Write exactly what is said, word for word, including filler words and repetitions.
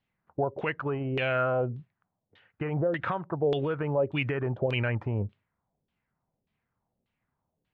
or quickly uh, getting very comfortable living like we did in twenty nineteen.